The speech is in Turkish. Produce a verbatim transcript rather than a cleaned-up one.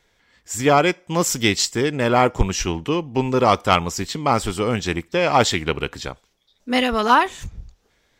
Ziyaret nasıl geçti, neler konuşuldu, bunları aktarması için ben sözü öncelikle Ayşegül'e bırakacağım. Merhabalar.